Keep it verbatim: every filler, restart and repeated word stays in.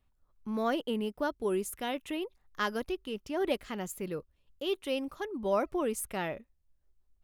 মই এনেকুৱা পৰিষ্কাৰ ট্ৰেইন আগতে কেতিয়াও দেখা নাছিলো! এই ট্ৰেইনখন বৰ পৰিষ্কাৰ!